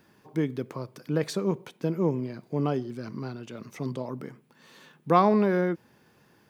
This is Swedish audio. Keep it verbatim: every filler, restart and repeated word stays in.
byggde på att läxa upp den unge och naive managern från Derby. Brown